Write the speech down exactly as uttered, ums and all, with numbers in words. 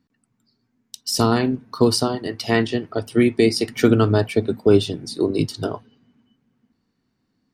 Sine, cosine, and tangent are three basic trigonometric equations you'll need to know.